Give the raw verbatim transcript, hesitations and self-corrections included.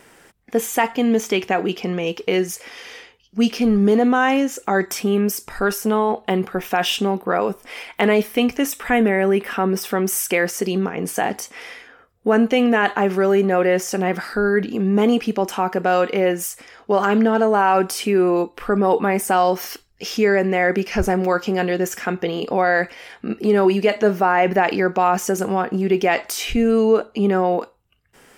The second mistake that we can make is we can minimize our team's personal and professional growth. And I think this primarily comes from scarcity mindset. One thing that I've really noticed and I've heard many people talk about is, well, I'm not allowed to promote myself here and there because I'm working under this company. Or, you know, you get the vibe that your boss doesn't want you to get too, you know,